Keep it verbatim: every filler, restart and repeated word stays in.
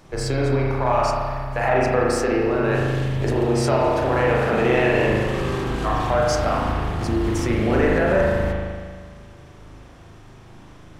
As soon as we crossed the Hattiesburg city limit is when we saw the tornado coming in and our hearts stopped because we could see one end of it